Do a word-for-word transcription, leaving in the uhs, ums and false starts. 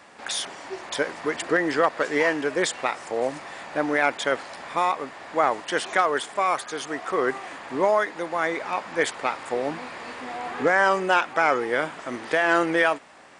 to, which brings you up at the end of this platform. Then we had to, well, just go as fast as we could right the way up this platform, round that barrier and down the other.